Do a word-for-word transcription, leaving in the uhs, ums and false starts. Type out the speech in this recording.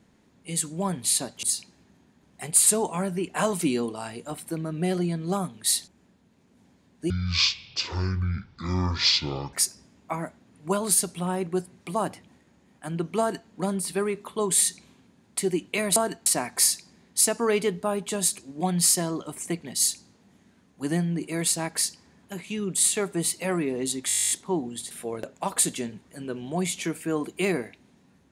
is one such, and so are the alveoli of the mammalian lungs. These tiny air sacs are well supplied with blood, and the blood runs very close to the air sacs, separated by just one cell of thickness. Within the air sacs, a huge surface area is exposed for the oxygen in the moisture-filled air